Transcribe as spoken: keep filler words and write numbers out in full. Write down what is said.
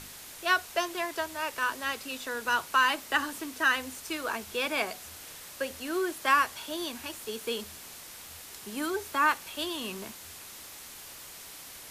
Yep, been there, done that, gotten that t-shirt about five thousand times too. I get it. But use that pain. Hi, Stacey. Use that pain